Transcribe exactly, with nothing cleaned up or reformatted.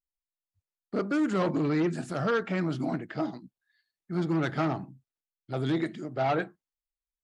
But Boudreaux believed if the hurricane was going to come, it was going to come. Nothing he could do about it.